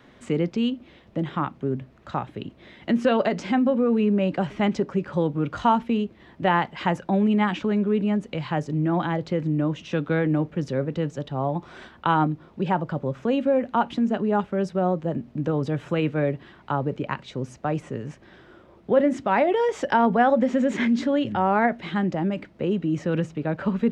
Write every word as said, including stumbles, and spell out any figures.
acidity than hot brewed coffee. And so at Tempo Brew, we make authentically cold brewed coffee that has only natural ingredients. It has no additives, no sugar, no preservatives at all. Um, we have a couple of flavored options that we offer as well. That those are flavored uh, with the actual spices. What inspired us? Uh, well, this is essentially our pandemic baby, so to speak, our COVID